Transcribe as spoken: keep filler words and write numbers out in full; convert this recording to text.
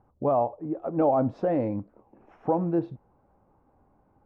Well, no, I'm saying from this